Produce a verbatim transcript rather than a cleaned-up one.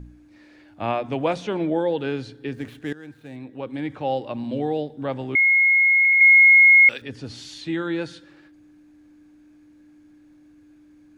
Uh, the Western world is, is experiencing what many call a moral revolution. It's a serious